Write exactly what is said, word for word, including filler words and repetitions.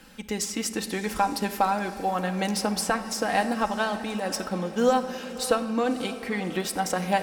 i det sidste stykke frem til Farøbroerne, men som sagt, så er den havarerede bil altså kommet videre, så mon ikke køen løsner sig her